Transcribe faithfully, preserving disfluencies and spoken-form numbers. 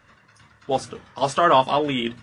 Well, st I'll start off, I'll lead.